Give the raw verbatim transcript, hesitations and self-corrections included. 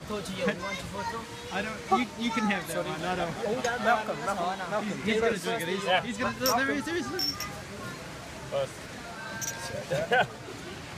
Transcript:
Thought you want your photo? I don't. You, you can have that Sorry. one. I don't. Oh, Malcolm, Malcolm, Malcolm. He's, he's gonna drink it. He's, yeah. he's gonna. There is. There is. First.